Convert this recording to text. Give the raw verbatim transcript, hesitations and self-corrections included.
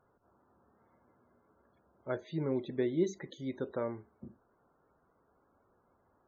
Афина, у тебя есть какие-то там...